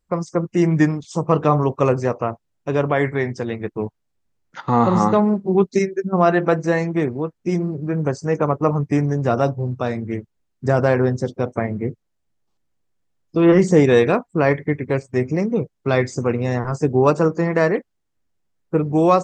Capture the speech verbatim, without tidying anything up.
कम से कम तीन दिन सफर का हम लोग का लग जाता, अगर बाई ट्रेन चलेंगे तो। हाँ कम से हाँ। कम वो तीन दिन हमारे बच जाएंगे, वो तीन दिन बचने का मतलब हम तीन दिन ज्यादा घूम पाएंगे, ज्यादा एडवेंचर कर पाएंगे। तो यही सही रहेगा, फ्लाइट के टिकट्स देख लेंगे, फ्लाइट से बढ़िया यहाँ से गोवा चलते हैं डायरेक्ट। फिर गोवा